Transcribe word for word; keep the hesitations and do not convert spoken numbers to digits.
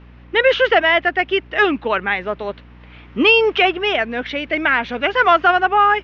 Nem is üzemeltetek itt önkormányzatot. Nincs egy mérnökség, itt egy másod. Ez nem azzal van a baj,